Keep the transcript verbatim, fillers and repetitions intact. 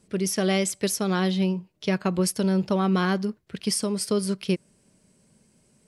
Por isso ela é esse personagem que acabou se tornando tão amado, porque somos todos o quê?